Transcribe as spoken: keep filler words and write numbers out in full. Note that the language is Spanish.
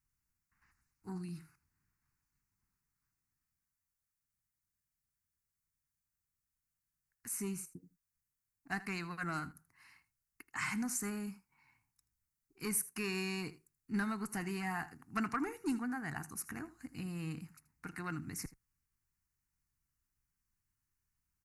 Uy, sí, sí. Ok, bueno, ay, no sé. Es que no me gustaría, bueno, por mí ninguna de las dos creo, eh, porque bueno, me